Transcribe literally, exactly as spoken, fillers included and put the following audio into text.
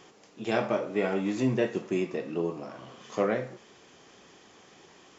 ya but they are using that to pay that loan what correct